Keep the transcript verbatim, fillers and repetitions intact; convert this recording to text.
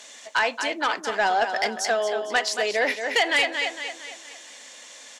I did I not develop, not develop until, until much later, later than I